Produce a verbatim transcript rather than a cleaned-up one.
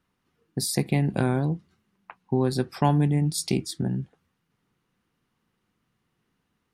The second Earl, who was a prominent statesman.